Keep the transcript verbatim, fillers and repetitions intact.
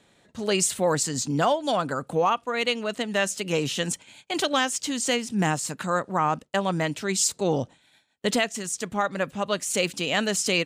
Police forces no longer cooperating with investigations into last Tuesday's massacre at Robb Elementary School. The Texas Department of Public Safety and the state